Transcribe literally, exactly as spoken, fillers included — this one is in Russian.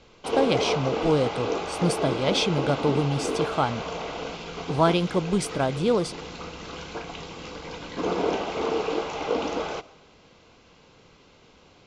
настоящему поэту с настоящими готовыми стихами. Варенька быстро оделась